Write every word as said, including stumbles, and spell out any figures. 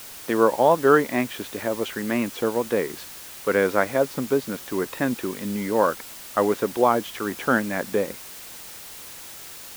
They were all very anxious to have us remain several days, but as I had some business to attend to in New York, I was obliged to return that day.